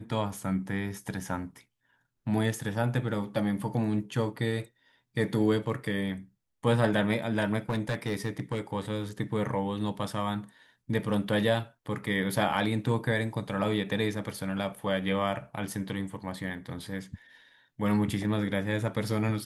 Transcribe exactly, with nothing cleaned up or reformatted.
bastante estresante, muy estresante, pero también fue como un choque que tuve porque pues al darme, al darme cuenta que ese tipo de cosas, ese tipo de robos no pasaban de pronto allá, porque, o sea, alguien tuvo que haber encontrado la billetera y esa persona la fue a llevar al centro de información. Entonces, bueno, muchísimas gracias a esa persona.